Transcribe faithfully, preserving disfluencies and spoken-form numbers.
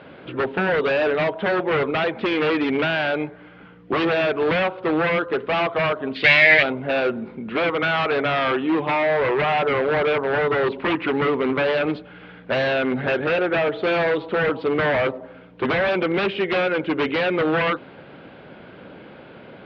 Before that, in October of nineteen eighty-nine, we had left the work at Fouke, Arkansas, and had driven out in our U-Haul or Ryder or whatever, one of those preacher-moving vans, and had headed ourselves towards the north to go into Michigan and to begin the work